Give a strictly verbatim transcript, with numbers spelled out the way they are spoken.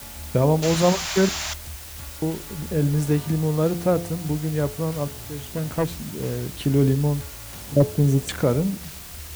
Tamam, o zaman şöyle, bu elinizdeki limonları tartın. Bugün yapılan alışverişten kaç e, kilo limon yaptığınızı çıkarın.